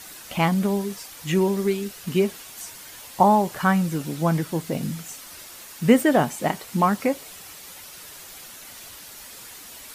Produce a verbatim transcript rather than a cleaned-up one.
Candles, jewelry, gifts, all kinds of wonderful things. Visit us at market